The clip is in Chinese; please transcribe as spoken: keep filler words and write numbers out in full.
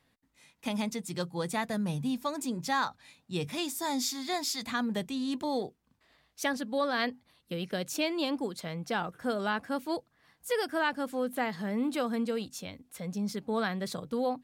看看这几个国家的美丽风景照，也可以算是认识他们的第一步。像是波兰有一个千年古城叫克拉科夫，这个克拉科夫在很久很久以前曾经是波兰的首都哦。